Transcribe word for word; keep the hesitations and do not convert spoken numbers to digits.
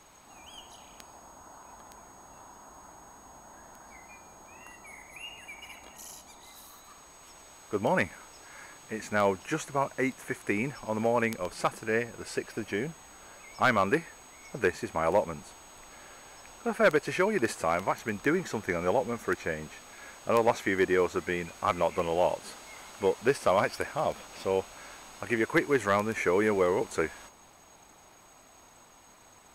Good morning. It's now just about eight fifteen on the morning of Saturday the sixth of June. I'm Andy and this is my allotment. Got a fair bit to show you this time. I've actually been doing something on the allotment for a change. I know the last few videos have been I've not done a lot, but this time I actually have. So I'll give you a quick whiz round and show you where we're up to.